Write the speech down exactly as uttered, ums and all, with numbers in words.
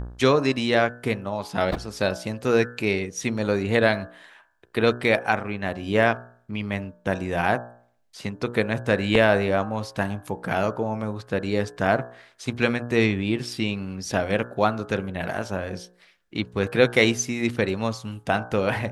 Yo diría que no, ¿sabes? O sea, siento de que si me lo dijeran, creo que arruinaría mi mentalidad. Siento que no estaría, digamos, tan enfocado como me gustaría estar. Simplemente vivir sin saber cuándo terminará, ¿sabes? Y pues creo que ahí sí diferimos un tanto